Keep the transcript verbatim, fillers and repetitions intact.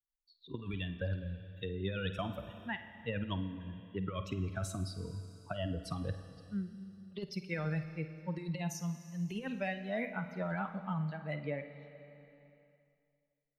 Så då vill jag inte heller eh, göra reklam för det. Nej. Även om det är bra klirr i kassan så har jag ändå ett samvete. Mm. Det tycker jag är vettigt. Och det är det som en del väljer att göra och andra väljer